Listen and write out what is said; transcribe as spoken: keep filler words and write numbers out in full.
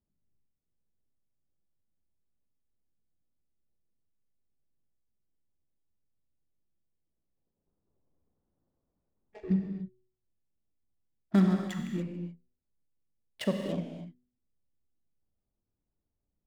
Hı hı. Hı hı. Çok iyi. Çok iyi.